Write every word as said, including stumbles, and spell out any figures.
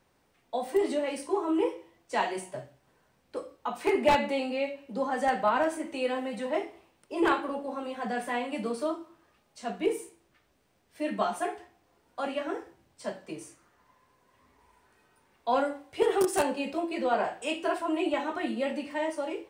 और फिर जो है इसको हमने चालीस तक, तो अब फिर गैप देंगे दो हज़ार बारह से तेरह में जो है इन आंकड़ों को हम यहाँ दर्शाएंगे दो सौ छब्बीस, फिर बासठ और यहाँ छत्तीस। और फिर हम संकेतों के द्वारा एक तरफ हमने यहाँ पर ईयर दिखाया, सॉरी